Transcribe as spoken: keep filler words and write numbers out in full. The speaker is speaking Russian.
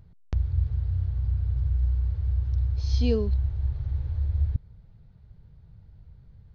сил